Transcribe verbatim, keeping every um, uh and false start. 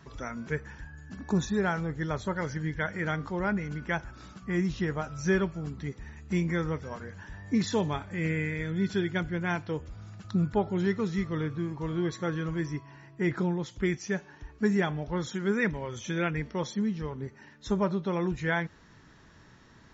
importante, considerando che la sua classifica era ancora anemica e diceva zero punti in graduatoria. Insomma, è un inizio di campionato un po' così e così con le due, con le due squadre genovesi e con lo Spezia. Vediamo cosa, vedremo cosa succederà nei prossimi giorni, soprattutto alla luce anche